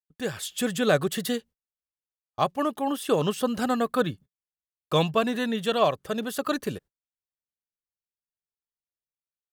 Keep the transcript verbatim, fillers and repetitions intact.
ମୋତେ ଆଶ୍ଚର୍ଯ୍ୟ ଲାଗୁଛି ଯେ ଆପଣ କୌଣସି ଅନୁସନ୍ଧାନ ନକରି କମ୍ପାନୀରେ ନିଜର ଅର୍ଥ ନିବେଶ କରିଥିଲେ।